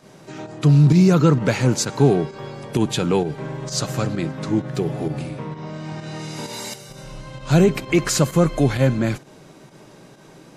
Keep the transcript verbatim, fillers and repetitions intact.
तुम भी अगर बहल सको तो चलो, सफर में धूप तो होगी। हर एक एक सफर को है महफिल